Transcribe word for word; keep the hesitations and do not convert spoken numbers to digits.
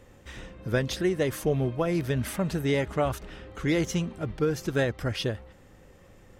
Eventually they form a wave in front of the aircraft, creating a burst of air pressure.